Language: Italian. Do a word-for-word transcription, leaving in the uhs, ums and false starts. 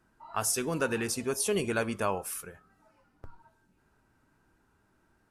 a seconda delle situazioni che la vita offre.